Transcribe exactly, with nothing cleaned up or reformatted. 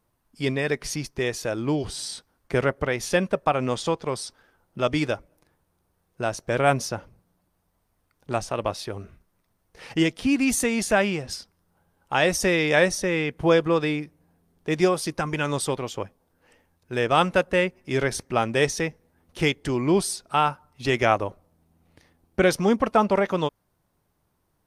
y en Él existe esa luz que representa para nosotros la vida, la esperanza, la salvación. Y aquí dice Isaías a ese, a ese pueblo de, de Dios y también a nosotros hoy: levántate y resplandece, que tu luz ha llegado. Pero es muy importante reconocer